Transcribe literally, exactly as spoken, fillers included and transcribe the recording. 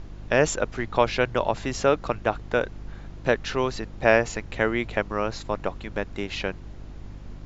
As a precaution, the officers conducted patrols in pairs and carried cameras for documentation.